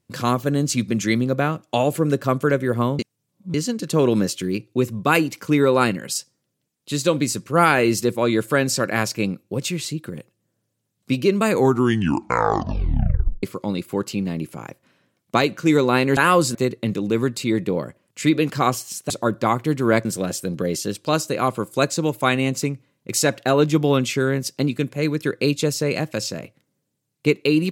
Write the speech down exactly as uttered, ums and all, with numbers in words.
confidence you've been dreaming about, all from the comfort of your home? It isn't a total mystery with Byte clear aligners. Just don't be surprised if all your friends start asking, what's your secret? Begin by ordering your own for only fourteen ninety-five. Byte clear aligners, thousanded and delivered to your door. Treatment costs are doctor direct less than braces. Plus, they offer flexible financing, accept eligible insurance, and you can pay with your H S A F S A. Get eighty